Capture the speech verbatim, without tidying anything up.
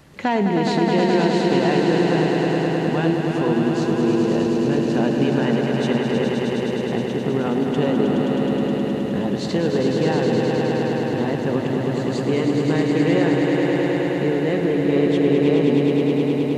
Keine one performance a week, Mozart B minor concerto. I took a wrong turning. I was still very young, and I thought, well, this is the end of my career. He'll never engage me again.